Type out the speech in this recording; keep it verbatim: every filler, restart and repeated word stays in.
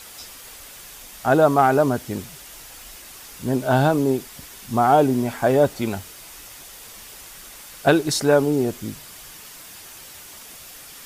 على معلمة من أهم معالم حياتنا الإسلامية